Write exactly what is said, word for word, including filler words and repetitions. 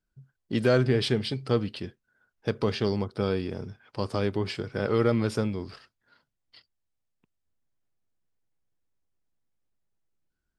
İdeal bir yaşam için tabii ki. Hep başarılı olmak daha iyi yani. Hep hatayı boş ver. Yani öğrenmesen de olur.